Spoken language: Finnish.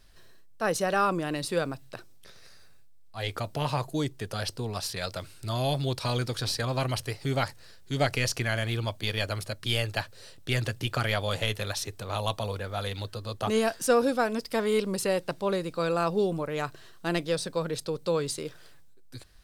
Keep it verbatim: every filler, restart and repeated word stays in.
Taisi jäädä aamiainen syömättä. Aika paha kuitti taisi tulla sieltä. No, mutta hallituksessa siellä on varmasti hyvä, hyvä keskinäinen ilmapiiri ja tämmöistä pientä, pientä tikaria voi heitellä sitten vähän lapaluiden väliin. Mutta tota... niin ja se on hyvä. Nyt kävi ilmi se, että poliitikoilla on huumoria, ainakin jos se kohdistuu toisiin.